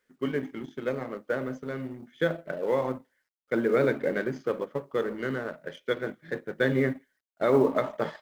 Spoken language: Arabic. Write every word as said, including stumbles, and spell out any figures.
كل الفلوس اللي أنا عملتها مثلًا في شقة وأقعد خلّي بالك أنا لسه بافكّر إن أنا أشتغل في حتّة تانية أو أفتح